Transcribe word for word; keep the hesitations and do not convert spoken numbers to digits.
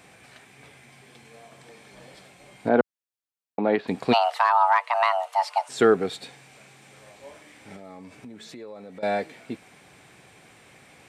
That nice and clean. So I will recommend that this gets serviced. Um, new seal on the back.